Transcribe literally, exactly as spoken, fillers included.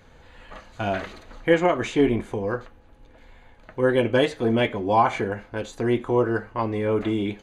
Uh, here's what we're shooting for. We're going to basically make a washer that's three quarter on the O D